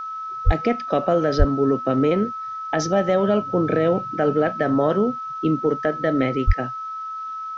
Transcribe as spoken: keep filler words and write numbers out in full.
Aquest cop el desenvolupament es va deure al conreu del blat de moro importat d'Amèrica.